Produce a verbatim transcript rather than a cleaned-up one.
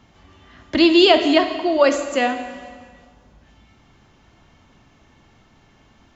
Привет, я Костя.